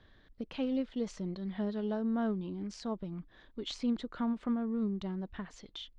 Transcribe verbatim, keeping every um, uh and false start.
The Caliph listened and heard a low moaning and sobbing which seemed to come from a room down the passage.